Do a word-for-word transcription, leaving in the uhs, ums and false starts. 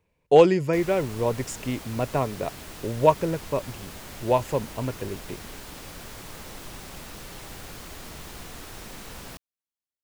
ꯑꯣꯂꯤꯚꯩꯔꯥ ꯔꯣꯗ꯭ꯔꯤꯛꯁꯀꯤ ꯃꯇꯥꯡꯗ ꯋꯥꯀꯠꯂꯛꯄꯒꯤ ꯋꯥꯐꯝ ꯑꯃꯠꯇ ꯂꯩꯇꯦ꯫